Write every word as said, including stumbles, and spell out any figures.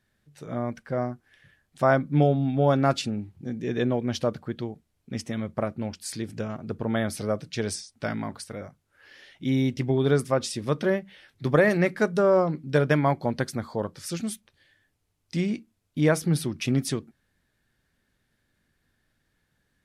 А, така, това е моят начин, едно от нещата, които наистина ме правят много щастлив да, да променям средата чрез тая малка среда. И ти благодаря за това, че си вътре. Добре, нека да, да дадем малко контекст на хората. Всъщност, ти и аз сме съученици от